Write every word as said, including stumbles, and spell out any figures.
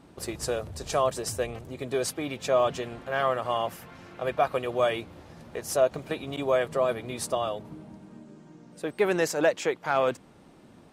To, to charge this thing. You can do a speedy charge in an hour and a half and be back on your way. It's a completely new way of driving, new style. So we've given this electric powered